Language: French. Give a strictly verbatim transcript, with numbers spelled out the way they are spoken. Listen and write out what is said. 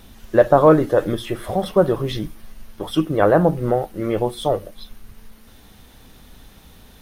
La parole est à Monsieur François de Rugy, pour soutenir l'amendement numéro cent onze.